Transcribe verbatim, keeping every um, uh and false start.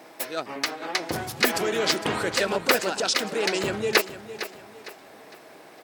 Битва режет ухо, тема бэтла тяжким бременем не лень.